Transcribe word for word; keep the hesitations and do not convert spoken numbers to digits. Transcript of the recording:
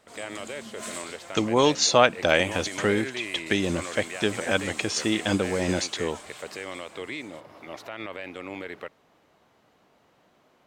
The World Sight Day has proved to be an effective advocacy and awareness tool.